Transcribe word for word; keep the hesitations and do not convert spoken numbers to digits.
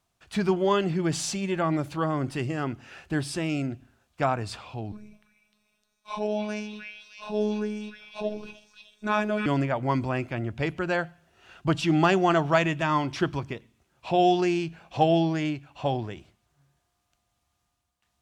To the one who is seated on the throne, to him, they're saying, God is holy. Holy, holy, holy. Now, I know you only got one blank on your paper there, but you might want to write it down triplicate. Holy, holy, holy.